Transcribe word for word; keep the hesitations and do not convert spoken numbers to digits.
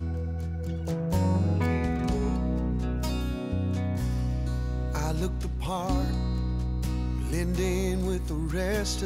I looked the part, blend in with the rest